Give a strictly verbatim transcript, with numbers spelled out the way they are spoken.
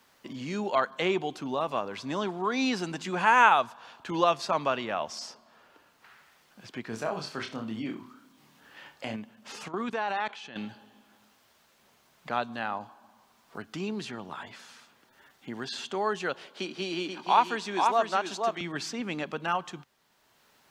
you are able to love others. And the only reason that you have to love somebody else is because that was first done to you. And through that action, God now redeems your life. He restores your life. He, he, he, he offers you his offers love, not just love. to be receiving it, but now to